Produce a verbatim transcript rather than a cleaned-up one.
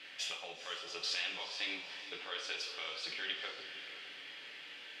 The whole process of sandboxing the process for security purposes.